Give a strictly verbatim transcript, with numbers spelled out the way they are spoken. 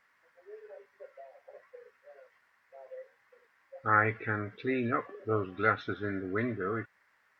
I can clean up those glasses in the window.